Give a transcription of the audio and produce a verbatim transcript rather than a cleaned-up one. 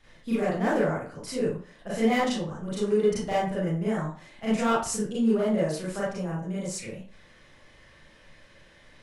He read another article, too, a financial one, which alluded to Bentham and Mill, and dropped some innuendos reflecting on the ministry.